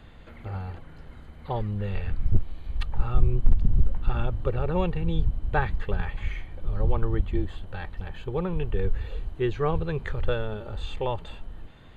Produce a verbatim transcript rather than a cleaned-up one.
uh, on there. Um, uh, but I don't want any backlash, or I want to reduce the backlash. So what I'm going to do is, rather than cut a, a slot